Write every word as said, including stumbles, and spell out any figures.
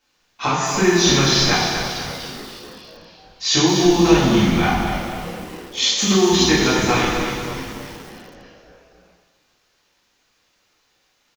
発生しました。消防団員は出動してください。